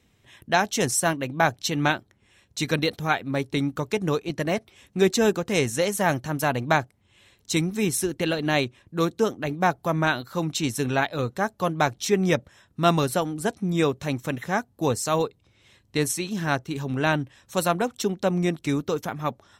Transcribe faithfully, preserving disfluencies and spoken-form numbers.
đã chuyển sang đánh bạc trên mạng. Chỉ cần điện thoại, máy tính có kết nối Internet, người chơi có thể dễ dàng tham gia đánh bạc. Chính vì sự tiện lợi này, đối tượng đánh bạc qua mạng không chỉ dừng lại ở các con bạc chuyên nghiệp mà mở rộng rất nhiều thành phần khác của xã hội. Tiến sĩ Hà Thị Hồng Lan, Phó Giám đốc Trung tâm Nghiên cứu Tội phạm học,